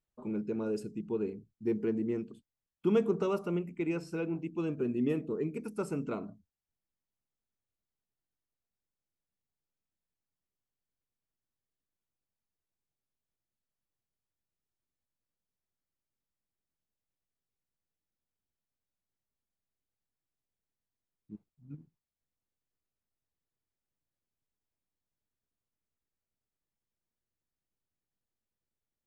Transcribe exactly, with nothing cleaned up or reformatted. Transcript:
con el tema de ese tipo de, de emprendimientos. Tú me contabas también que querías hacer algún tipo de emprendimiento. ¿En qué te estás centrando? Ujú.